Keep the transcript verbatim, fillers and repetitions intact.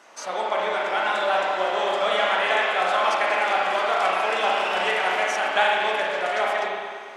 Segon període, entrant en l'Equador, no hi ha manera que els homes que tenen la pilota per fer la porteria que defensa Dani López, que també va fer